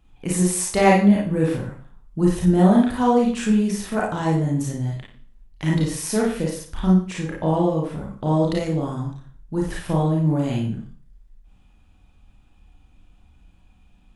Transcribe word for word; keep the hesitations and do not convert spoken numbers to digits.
is a stagnant river with melancholy trees for islands in it, and a surface punctured all over all day long with falling rain.